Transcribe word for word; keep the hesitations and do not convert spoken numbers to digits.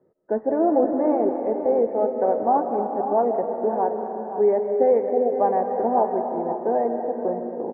Kas rõõmus meel, et ees ootavad maagilised valged pühad või et see kuu paneb rahakotile tõelise põntsu?